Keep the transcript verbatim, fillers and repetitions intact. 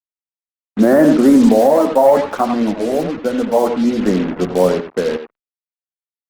Men dream more about coming home than about leaving, the voice said.